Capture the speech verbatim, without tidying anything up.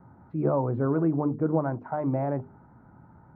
C O? Is there really one good one on time management?